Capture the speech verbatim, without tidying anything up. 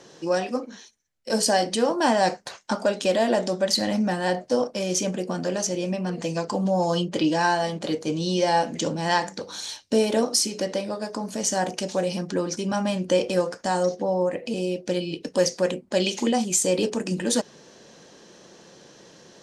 o algo. O sea, yo me adapto a cualquiera de las dos versiones, me adapto eh, siempre y cuando la serie me mantenga como intrigada, entretenida, yo me adapto. Pero sí te tengo que confesar que, por ejemplo, últimamente he optado por, eh, pel- pues, por películas y series, porque incluso